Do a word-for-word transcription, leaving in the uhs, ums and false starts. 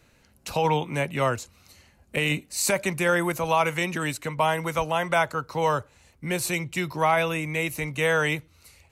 total net yards. A secondary with a lot of injuries combined with a linebacker core missing Duke Riley, Nathan Gary,